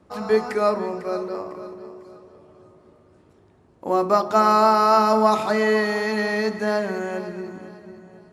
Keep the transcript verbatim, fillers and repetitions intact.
بكربلاء وبقى وحيدا